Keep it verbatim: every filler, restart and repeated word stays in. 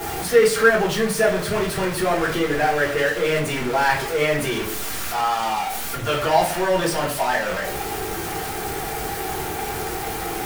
Today's Scramble, June seventh, twenty twenty-two. I'm Rick Gaiman. That right there, Andy Lack. Andy, uh, the golf world is on fire right now.